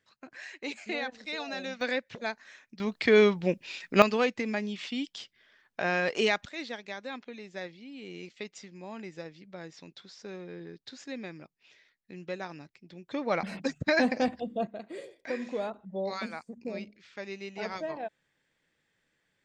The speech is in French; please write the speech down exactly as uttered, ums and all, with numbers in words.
Et Ouais, c'est après, ça, on a le ouais. vrai plat. Donc, euh, bon, l'endroit était magnifique. Euh, et après, j'ai regardé un peu les avis et effectivement, les avis, bah, ils sont tous, euh, tous les mêmes là. Une belle arnaque. Donc, euh, voilà. Comme quoi, bon. Voilà. Oui, il fallait les lire avant. Après,